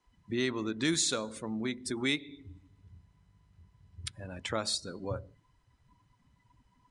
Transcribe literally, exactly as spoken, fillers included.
be able to do so from week to week. And I trust that what